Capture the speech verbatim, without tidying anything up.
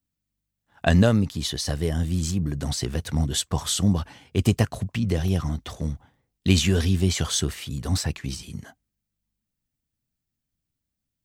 Un homme qui se savait invisible dans ses vêtements de sport sombre était accroupi derrière un tronc, les yeux rivés sur Sophie dans sa cuisine.